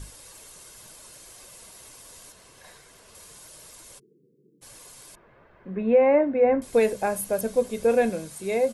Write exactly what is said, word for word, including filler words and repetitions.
Bien, bien, pues hasta hace poquito renuncié.